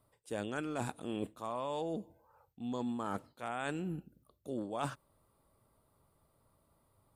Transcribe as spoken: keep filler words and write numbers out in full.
Janganlah engkau memakan kuah